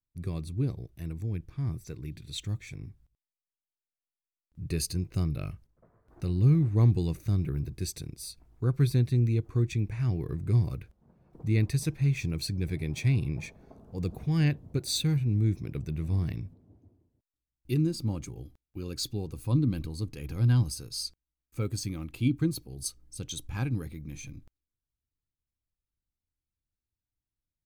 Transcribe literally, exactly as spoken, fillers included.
God's will and avoid paths that lead to destruction. Distant thunder. The low rumble of thunder in the distance, representing the approaching power of God, the anticipation of significant change, or the quiet but certain movement of the divine. In this module, we'll explore the fundamentals of data analysis, focusing on key principles such as pattern recognition,